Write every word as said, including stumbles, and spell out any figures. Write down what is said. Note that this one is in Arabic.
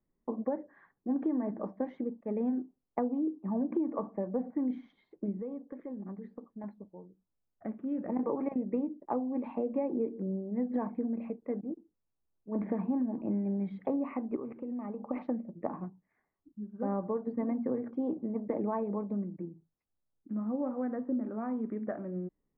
أكبر ممكن ما يتأثّرش بالكلام أوي، هو ممكن يتأثّر بس مش مش زي الطفل اللي ما عندوش ثقة في نَفْسه خالص. اكيد فأنا اكيد. باقول البيت أول حاجة ي يعني نزرع فيهم الحتّة دي، ونفهّمهم إن مش أي حد يقول كلمة عليك وِحشة نصدّقها. بالظبط. فبرضه زي ما أنتِ قُلتِ نبدأ الوعي برضه من البيت. ما هو هو لازم الوعي بيبدأ من